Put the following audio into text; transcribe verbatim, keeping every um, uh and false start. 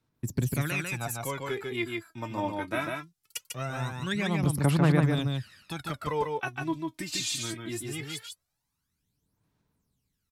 Ведь представляете, насколько их много, да? А, ну, я ну, вам я расскажу, наверное, наверное, только про одну тысячную из них,